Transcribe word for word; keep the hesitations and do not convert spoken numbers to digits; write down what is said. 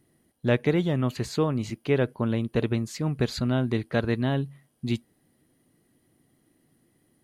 La querella no cesó ni siquiera con la intervención personal del cardenal Richelieu.